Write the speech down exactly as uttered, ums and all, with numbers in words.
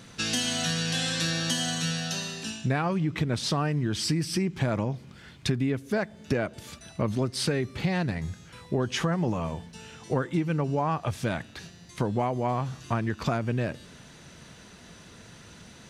Now you can assign your C C pedal to the effect depth of, let's say, panning or tremolo, or even a wah effect for wah-wah on your clavinet.